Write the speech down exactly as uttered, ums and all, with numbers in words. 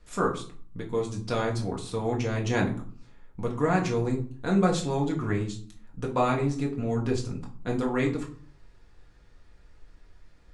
First, because the tides were so gigantic, but gradually and by slow degrees, the bodies get more distant and the rate of